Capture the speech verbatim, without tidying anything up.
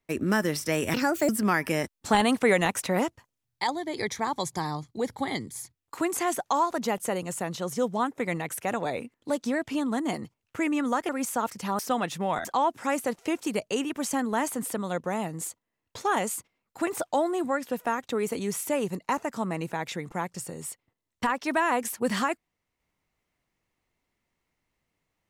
Mother's Day at Whole Foods Market. Planning for your next trip? Elevate your travel style with Quince. Quince has all the jet-setting essentials you'll want for your next getaway, like European linen, premium luxury soft Italian, so much more. All priced at fifty to eighty percent less than similar brands. Plus, Quince only works with factories that use safe and ethical manufacturing practices. Pack your bags with high